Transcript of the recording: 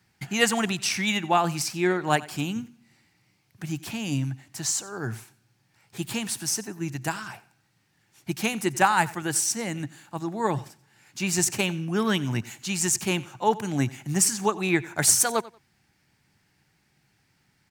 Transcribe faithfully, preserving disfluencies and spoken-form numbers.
He doesn't want to be treated while he's here like king, but he came to serve. He came specifically to die. He came to die for the sin of the world. Jesus came willingly. Jesus came openly. And this is what we are celebrating.